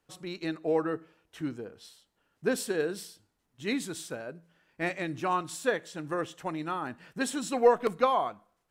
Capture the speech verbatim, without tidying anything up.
must be in order to this. This is, Jesus said in John six and verse twenty-nine, this is the work of God,